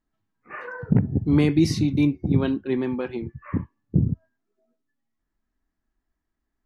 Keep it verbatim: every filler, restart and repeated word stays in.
Maybe she didn't even remember him.